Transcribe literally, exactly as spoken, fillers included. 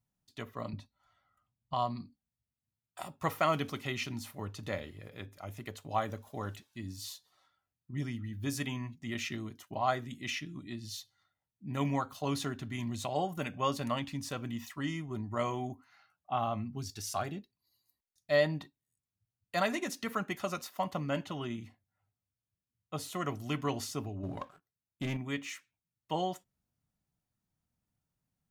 different um, uh, profound implications for today. It, I think it's why the court is really revisiting the issue. It's why the issue is no more closer to being resolved than it was in nineteen seventy-three when Roe um, was decided. And and I think it's different because it's fundamentally a sort of liberal civil war in which both